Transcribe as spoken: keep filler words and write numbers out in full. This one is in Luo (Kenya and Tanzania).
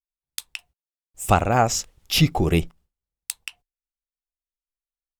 Farás chicorée.